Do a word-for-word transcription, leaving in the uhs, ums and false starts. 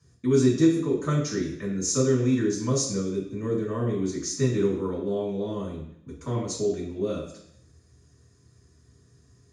It was a difficult country, and the Southern leaders must know that the Northern army was extended over a long line, with Thomas holding the left.